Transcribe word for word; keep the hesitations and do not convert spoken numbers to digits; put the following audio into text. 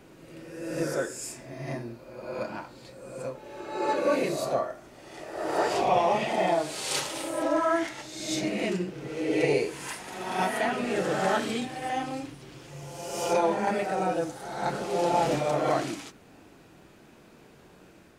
desserts and whatnot. So go ahead and start. First of all, I have four chicken legs. My family is a dark meat family, so I make a lot of, I cook a lot of uh, dark meat.